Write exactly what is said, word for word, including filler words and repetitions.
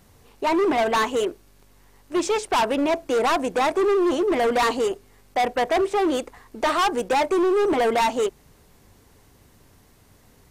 यांनी मिळवला आहे। विशेष प्रावीण्य तेरा विद्यार्थिनींनी मिळवले आहे, तर प्रथम श्रेणीत दहा विद्यार्थिनींनी मिळवले आहे।